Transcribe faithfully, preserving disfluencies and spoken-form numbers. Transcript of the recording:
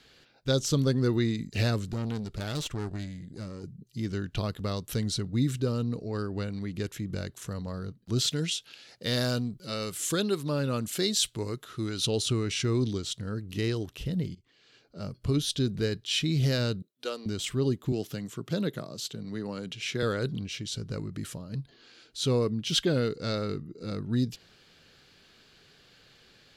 That's something that we have done in the past, where we uh, either talk about things that we've done or when we get feedback from our listeners. And a friend of mine on Facebook, who is also a show listener, Gail Kenny, uh, posted that she had done this really cool thing for Pentecost, and we wanted to share it, and she said that would be fine. So I'm just going to uh, uh, read